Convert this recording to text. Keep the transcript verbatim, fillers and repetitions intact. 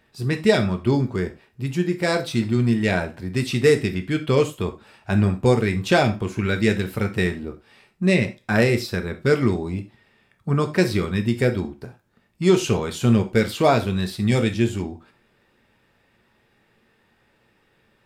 Smettiamo dunque di giudicarci gli uni gli altri, decidetevi piuttosto a non porre inciampo sulla via del fratello, né a essere per lui un'occasione di caduta. Io so e sono persuaso nel Signore Gesù